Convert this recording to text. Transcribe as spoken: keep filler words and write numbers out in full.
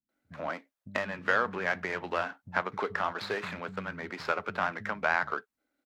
point, and invariably I'd be able to have a quick conversation with them and maybe set up a time to come back or